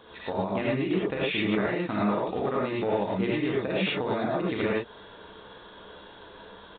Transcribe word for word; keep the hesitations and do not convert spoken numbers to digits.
вполне видел, те, що єврей – це народ, обраний Богом. Я видел те, що коли-небудь єврей